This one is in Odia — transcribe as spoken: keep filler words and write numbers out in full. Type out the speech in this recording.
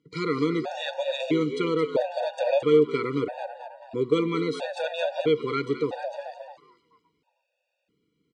ଅଞ୍ଚଳର କାରଣରୁ ମୋଗଲମାନେ ପରାଜିତ